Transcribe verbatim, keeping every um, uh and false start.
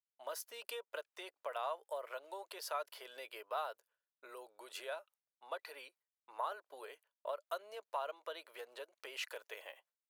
मस्ती के प्रत्येक पड़ाव और रंगों के साथ खेलने के बाद, लोग गुझिया, मठरी, मालपुए और अन्य पारंपरिक व्यंजन पेश करते हैं।